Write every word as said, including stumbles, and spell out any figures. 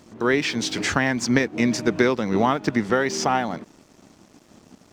vibrations to transmit into the building. We want it to be very silent.